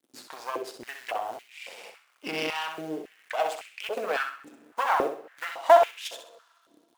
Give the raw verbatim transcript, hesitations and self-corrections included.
this presents Big John, and I was looking around. Well, the host